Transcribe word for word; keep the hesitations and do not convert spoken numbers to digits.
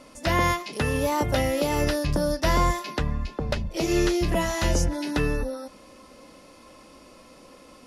Я поеду туда и проснусь.